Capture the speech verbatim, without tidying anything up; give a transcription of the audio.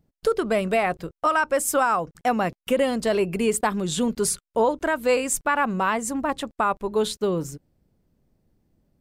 Tudo bem, Beto? Olá, pessoal! É uma grande alegria estarmos juntos outra vez para mais um bate-papo gostoso.